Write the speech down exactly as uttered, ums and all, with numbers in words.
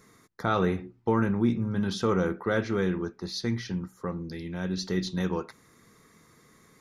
Calley, born in Wheaton, Minnesota, graduated with distinction from the United States Naval Academy.